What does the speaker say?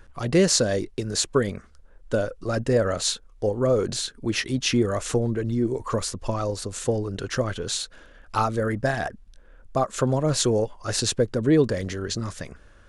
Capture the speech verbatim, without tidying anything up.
I dare say in the spring, the laderas, or roads, which each year are formed anew across the piles of fallen detritus, are very bad, but from what I saw, I suspect the real danger is nothing.